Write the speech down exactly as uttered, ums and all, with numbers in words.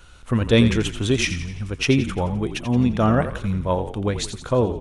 From a dangerous position we have achieved one which only directly involved the waste of coal.